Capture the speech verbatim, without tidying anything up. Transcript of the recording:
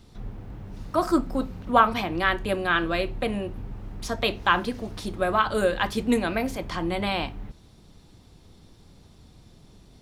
ก็คือกูวางแผนงานเตรียมงานไว้เป็นสเต็ปตามที่กูคิดไว้ว่าเอออาทิตย์หนึ่งอะแม่งเสร็จทันแน่ๆ